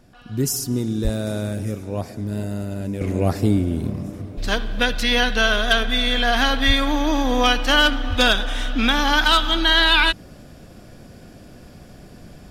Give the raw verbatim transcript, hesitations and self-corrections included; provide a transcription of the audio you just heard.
بسم الله الرحمن الرحيم تبت يدا أبي لهب وتب ما أغنى عنه